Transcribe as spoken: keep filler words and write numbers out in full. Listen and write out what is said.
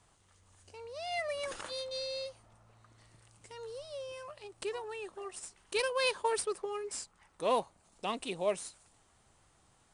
Come here, little piggy. Come here and get away, horse. Get away, horse with horns. Go, donkey horse.